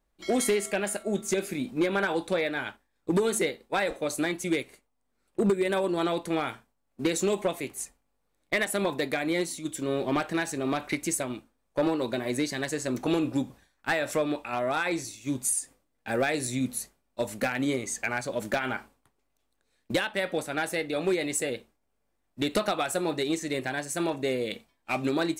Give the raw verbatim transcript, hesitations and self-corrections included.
Who says can I would say free near mana otoyana? Ubon say why it cost ninety week? Ube na one out there's no profit. And as some of the Ghanaians you to know or Matanas and or create some common organization, I say some common group. I am from Arise Youth, Arise Youth of Ghanaians and also of Ghana. Their purpose and I said the Omoyani say they talk about some of the incidents and I say some of the abnormalities